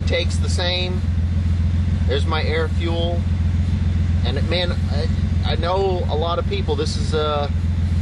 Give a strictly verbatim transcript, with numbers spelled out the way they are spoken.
Takes the same. There's my air fuel. And man, I, I know a lot of people, this is uh